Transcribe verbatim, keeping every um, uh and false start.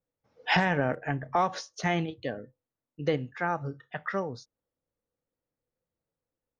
Harrer and Hofstetter then traveled across.